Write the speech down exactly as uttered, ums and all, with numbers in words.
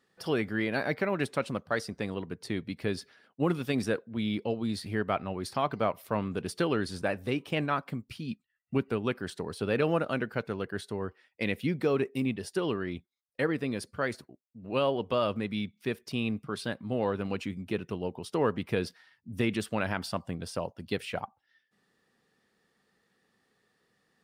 totally agree. And I, I kind of want to just touch on the pricing thing a little bit too, because one of the things that we always hear about and always talk about from the distillers is that they cannot compete with the liquor store. So they don't want to undercut their liquor store. And if you go to any distillery, everything is priced well above maybe fifteen percent more than what you can get at the local store, because they just want to have something to sell at the gift shop.